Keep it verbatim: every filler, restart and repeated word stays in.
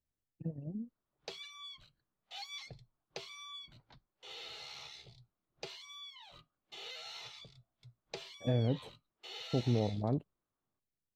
Hı. Evet. Çok normal.